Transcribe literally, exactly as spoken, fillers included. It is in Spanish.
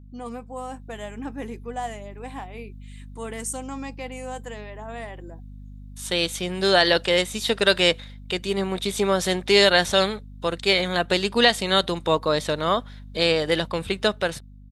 no me puedo esperar una película de héroes ahí. Por eso no me he querido atrever a verla. Sí, sin duda, lo que decís yo creo que, que tiene muchísimo sentido y razón, porque en la película se nota un poco eso, ¿no? Eh, de los conflictos personales